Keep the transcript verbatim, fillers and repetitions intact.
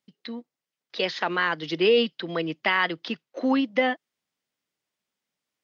que é chamado direito humanitário, que cuida